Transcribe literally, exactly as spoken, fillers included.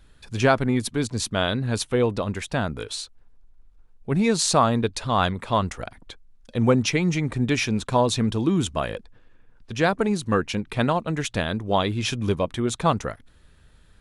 The Japanese businessman has failed to understand this. When he has signed a time contract, and when changing conditions cause him to lose by it, the Japanese merchant cannot understand why he should live up to his contract.